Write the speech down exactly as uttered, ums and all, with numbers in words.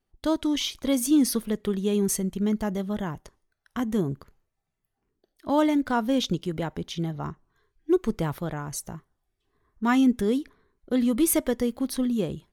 totuși trezi în sufletul ei un sentiment adevărat, adânc. Olenka veșnic iubea pe cineva. Nu putea fără asta. Mai întâi îl iubise pe tăicuțul ei,